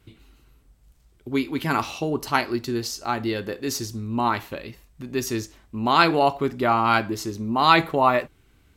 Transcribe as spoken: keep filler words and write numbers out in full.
we we kind of hold tightly to this idea that this is my faith, that this is my walk with God, this is my quiet.